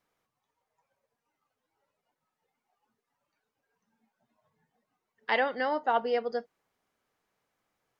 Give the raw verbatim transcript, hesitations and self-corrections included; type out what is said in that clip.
I don't know if I'll be able to